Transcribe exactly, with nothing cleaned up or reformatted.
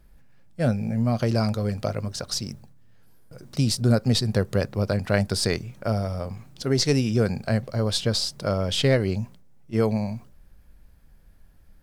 Yan, yung mga kailangan gawin para mag-succeed. Please do not misinterpret what I'm trying to say. Um, so basically, yun, I, I was just uh, sharing yung